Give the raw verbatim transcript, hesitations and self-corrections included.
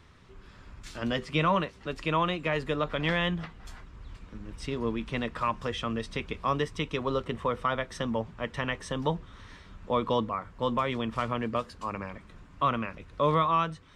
And let's get on it. Let's get on it, guys. Good luck on your end. And let's see what we can accomplish on this ticket. On this ticket, we're looking for a five X symbol, a ten X symbol, or gold bar. Gold bar, you win five hundred bucks automatic. Automatic. Overall odds,